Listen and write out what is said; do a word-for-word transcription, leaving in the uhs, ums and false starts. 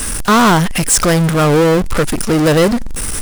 "Ah!" exclaimed Raoul, perfectly livid.